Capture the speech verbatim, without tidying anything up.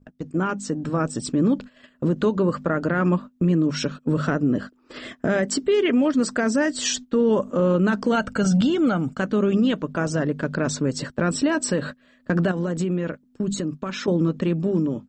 пятнадцать-двадцать минут в итоговых программах минувших выходных. Теперь можно сказать, что накладка с гимном, которую не показали как раз в этих трансляциях, когда Владимир Путин пошел на трибуну